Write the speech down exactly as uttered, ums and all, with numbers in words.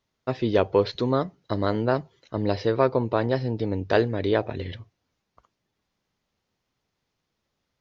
Una filla pòstuma, Amanda, amb la seva companya sentimental Maria Valero.